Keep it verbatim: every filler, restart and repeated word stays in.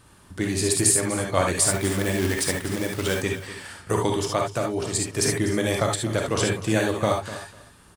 tyypillisesti semmoinen kahdeksankymmentä yhdeksänkymmentä prosentin rokotuskattavuus, niin sitten se kymmenen kaksikymmentä prosenttia, joka